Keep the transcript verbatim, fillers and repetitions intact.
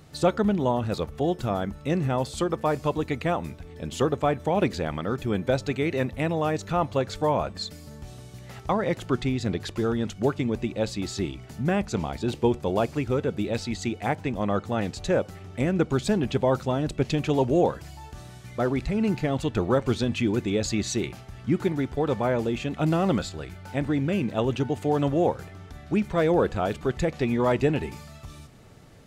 Suckerman Law has a full-time, in-house certified public accountant and certified fraud examiner to investigate and analyze complex frauds. Our expertise and experience working with the S E C maximizes both the likelihood of the S E C acting on our client's tip and the percentage of our client's potential award. By retaining counsel to represent you at the S E C, you can report a violation anonymously and remain eligible for an award. We prioritize protecting your identity.